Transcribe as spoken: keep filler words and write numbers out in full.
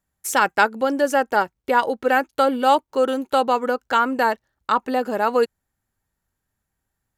साताक बंद जाता त्या उपरांत तो लॉक करून तो बाबडो कामदार आपल्या घरा वय